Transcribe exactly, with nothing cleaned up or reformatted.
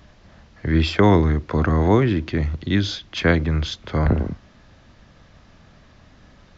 веселые паровозики из чаггинстона